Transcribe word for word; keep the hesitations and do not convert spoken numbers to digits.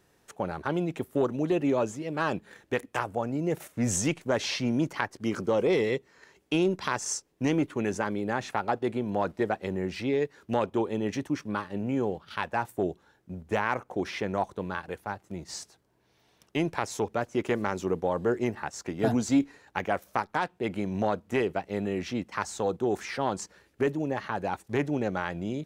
کنم. همینی که فرمول ریاضی من به قوانین فیزیک و شیمی تطبیق داره، این پس نمیتونه زمینش فقط بگیم ماده و انرژی. ماده و انرژی توش معنی و هدف و درک و شناخت و معرفت نیست. این پس صحبتیه که منظور باربر این هست که یه روزی اگر فقط بگیم ماده و انرژی، تصادف، شانس، بدون هدف، بدون معنی،